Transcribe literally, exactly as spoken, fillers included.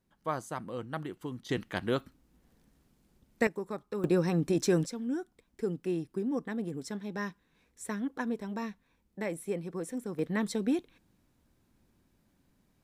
và giảm ở năm địa phương trên cả nước. Tại cuộc họp tổ điều hành thị trường trong nước thường kỳ quý một năm hai nghìn không trăm hai mươi ba, sáng ba mươi tháng ba, đại diện Hiệp hội Xăng dầu Việt Nam cho biết